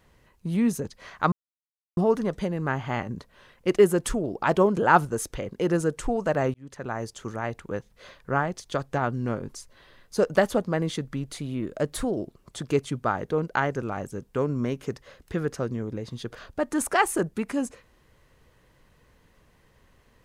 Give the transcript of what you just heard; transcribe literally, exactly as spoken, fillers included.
Use it. I'm holding a pen in my hand. It is a tool. I don't love this pen. It is a tool that I utilize to write with, right? Jot down notes. So that's what money should be to you, a tool to get you by. Don't idolize it. Don't make it pivotal in your relationship. But discuss it, because